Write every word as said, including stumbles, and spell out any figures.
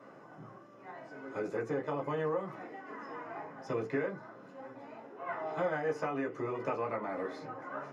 Oh, is that the California roll? So it's good? All right, it's highly approved. That's all that matters.